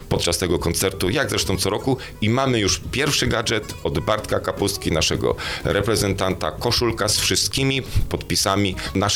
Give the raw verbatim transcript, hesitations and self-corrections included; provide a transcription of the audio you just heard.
podczas tego koncertu, jak zresztą co roku, i mamy już pierwszy gadżet od Bartka Kapustki, naszego reprezentanta, koszulka z wszystkimi podpisami naszych